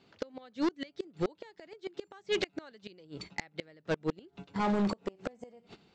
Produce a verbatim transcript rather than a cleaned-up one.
तो मौजूद, लेकिन वो क्या करें जिनके पास ये टेक्नोलॉजी नहीं? ऐप डेवलपर बोली, हम उनको पेपर्स दे रहे